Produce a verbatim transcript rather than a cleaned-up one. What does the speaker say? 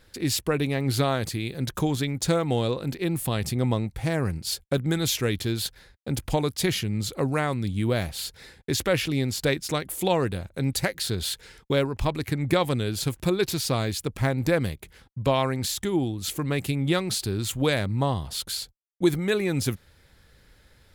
is spreading anxiety and causing turmoil and infighting among parents, administrators, and politicians around the U S, especially in states like Florida and Texas, where Republican governors have politicized the pandemic, barring schools from making youngsters wear masks. With millions of